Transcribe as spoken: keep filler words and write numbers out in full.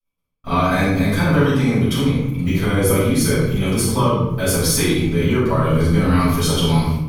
uh, and and kind of everything in between. Because, like you said, you know, this club S F C that you're a part of has been around for such a long